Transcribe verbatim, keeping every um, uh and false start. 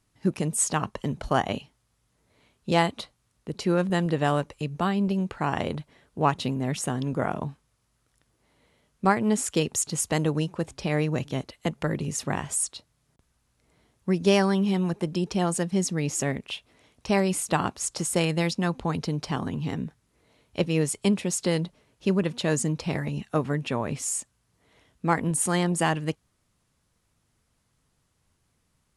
who can stop and play. Yet, the two of them develop a binding pride watching their son grow. Martin escapes to spend a week with Terry Wickett at Birdie's Rest. Regaling him with the details of his research, Terry stops to say there's no point in telling him. If he was interested, he would have chosen Terry over Joyce. Martin slams out of the